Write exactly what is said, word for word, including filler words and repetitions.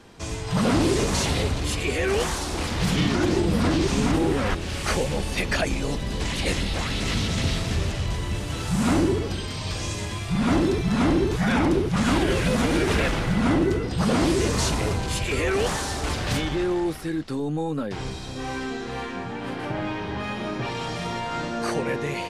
消えろ。この世界を蹴る。消えろ。逃げおおせると思うなよ。これで